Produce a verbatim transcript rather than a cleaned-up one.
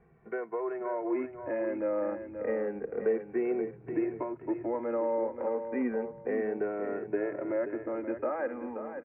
been voting all week, and uh, and they've seen these folks performing all all season, and uh, America's going to decide who